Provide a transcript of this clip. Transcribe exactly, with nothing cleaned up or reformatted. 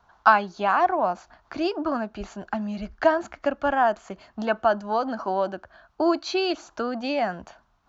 а я рос крик был написан американской корпорацией для подводных лодок учись студент